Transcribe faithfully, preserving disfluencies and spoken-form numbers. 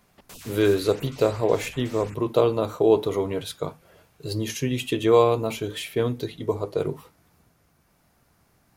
"Wy, zapita, hałaśliwa, brutalna hołoto żołnierska, zniszczyliście dzieła naszych świętych i bohaterów."